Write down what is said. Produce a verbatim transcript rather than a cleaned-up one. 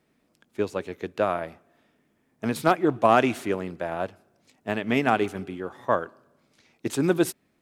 Feels like it could die. And it's not your body feeling bad, and it may not even be your heart. It's in the vicinity